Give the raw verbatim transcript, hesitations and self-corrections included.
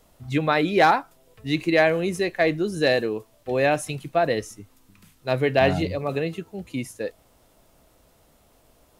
de uma I A de criar um Isekai do zero. Ou é assim que parece? Na verdade, ah. é uma grande conquista.